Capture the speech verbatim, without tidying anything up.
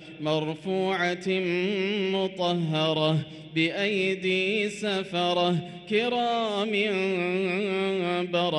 مرفوعة مطهرة بأيدي سفرة كرام بررة